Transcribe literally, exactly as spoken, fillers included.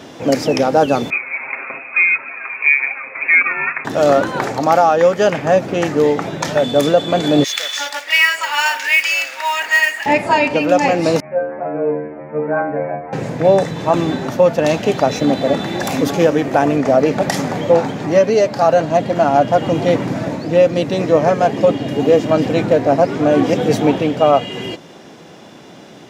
मेरे से ज़्यादा जानते। हमारा आयोजन है कि जो development minister development minister programme जो है वो हम सोच रहे हैं कि काशी में करें, उसकी अभी प्लानिंग जारी है। तो ये भी एक कारण है कि मैं आया था, क्योंकि ये मीटिंग जो है मैं खुद विदेश मंत्री के तहत मैं ये इस मीटिंग का